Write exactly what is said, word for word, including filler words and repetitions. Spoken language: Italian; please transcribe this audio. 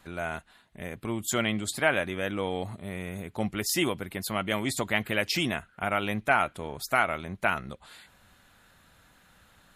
la eh, produzione industriale a livello eh, complessivo, perché insomma abbiamo visto che anche la Cina ha rallentato, sta rallentando.